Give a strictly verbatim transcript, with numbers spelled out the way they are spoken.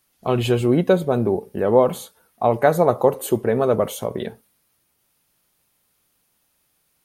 Els jesuïtes van dur, llavors, el cas a la Cort Suprema de Varsòvia.